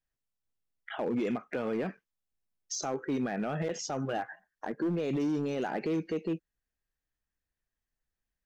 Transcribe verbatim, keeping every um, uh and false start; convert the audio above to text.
Hậu duệ mặt trời á, sau khi mà nói hết xong là Hải cứ nghe đi nghe lại cái cái cái